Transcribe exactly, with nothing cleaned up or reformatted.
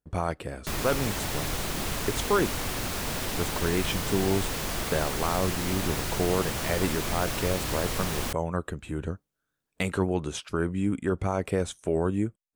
podcast. Let me explain. It's free. There's creation tools that allow you to record and edit your podcast right from your phone or computer. Anchor will distribute your podcast for you